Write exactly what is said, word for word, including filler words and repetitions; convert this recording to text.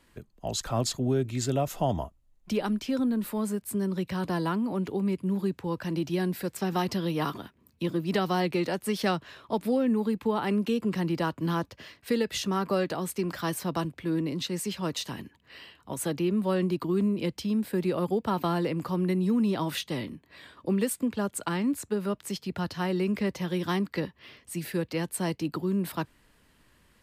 Aus Karlsruhe Gisela Former. Die amtierenden Vorsitzenden Ricarda Lang und Omid Nuripur kandidieren für zwei weitere Jahre. Ihre Wiederwahl gilt als sicher, obwohl Nuripur einen Gegenkandidaten hat, Philipp Schmargold aus dem Kreisverband Plön in Schleswig-Holstein. Außerdem wollen die Grünen ihr Team für die Europawahl im kommenden Juni aufstellen. Um Listenplatz eins bewirbt sich die Partei Linke Terry Reintke. Sie führt derzeit die Grünen-Fraktion.